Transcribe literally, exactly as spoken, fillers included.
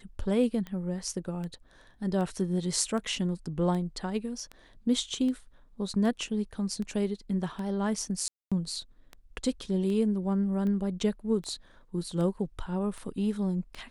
to plague and harass the guard, and after the destruction of the blind tigers, mischief was naturally concentrated in the high-license saloons, particularly in the one run by Jack Woods, whose local power for evil and